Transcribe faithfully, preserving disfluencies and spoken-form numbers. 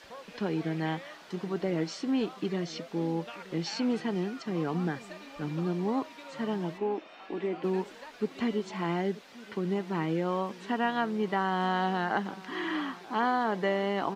부터 일어나 누구보다 열심히 일하시고 열심히 사는 저희 엄마 너무너무 사랑하고 올해도 무탈이 잘 보내봐요. 사랑합니다. 아, 네.